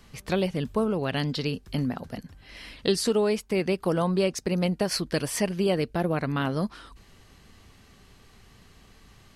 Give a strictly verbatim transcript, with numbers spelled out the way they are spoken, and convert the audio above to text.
Australes del pueblo Wurundjeri en Melbourne. El suroeste de Colombia experimenta su tercer día de paro armado